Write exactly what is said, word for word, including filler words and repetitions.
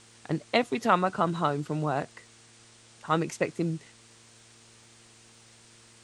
And every time I come home from work, I'm expecting